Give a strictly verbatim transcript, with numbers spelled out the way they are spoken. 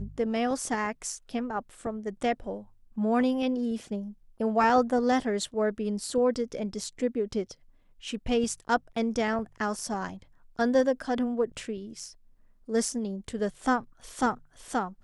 The mail sacks came up from the depot morning and evening, and while the letters were being sorted and distributed, she paced up and down outside, under the cottonwood trees, listening to the thump, thump, thump